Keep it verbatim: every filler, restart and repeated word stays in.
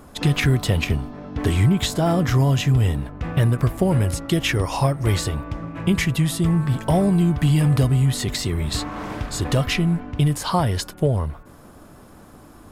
get your attention. The unique style draws you in, and the performance gets your heart racing. Introducing the all-new B M W six series. Seduction in its highest form.